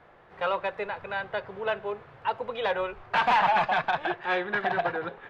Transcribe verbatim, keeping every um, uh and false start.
Kalau kata nak kena hantar ke bulan pun, aku pergilah Dul. Hai, benar-benar Dul.